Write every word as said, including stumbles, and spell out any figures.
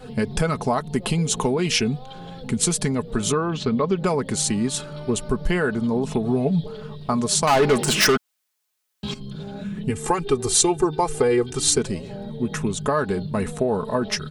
At ten o'clock, the king's collation, consisting of preserves and other delicacies, was prepared in the little room on the side of the church, in front of the silver buffet of the city, which was guarded by four archers.